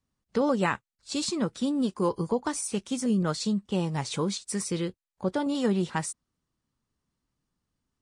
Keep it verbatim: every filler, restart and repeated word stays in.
銅や四肢の筋肉を動かす脊髄の神経が消失することにより発